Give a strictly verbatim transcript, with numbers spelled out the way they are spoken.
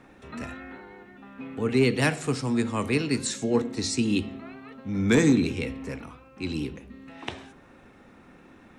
Och det är därför som vi har väldigt svårt att se möjligheterna i livet.